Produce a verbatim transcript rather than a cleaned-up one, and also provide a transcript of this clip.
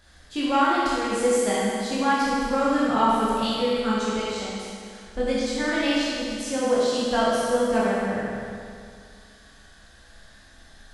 She wanted to resist them. She wanted to throw them off with angry contradictions, but the determination to conceal what she felt still governed her.